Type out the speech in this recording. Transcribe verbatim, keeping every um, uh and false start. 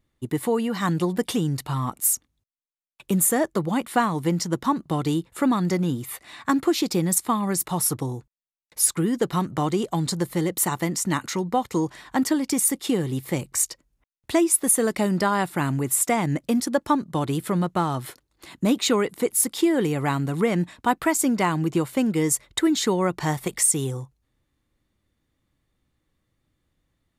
before you handle the cleaned parts. Insert the white valve into the pump body from underneath and push it in as far as possible. Screw the pump body onto the Philips Avents natural bottle until it is securely fixed. Place the silicone diaphragm with stem into the pump body from above. Make sure it fits securely around the rim by pressing down with your fingers to ensure a perfect seal.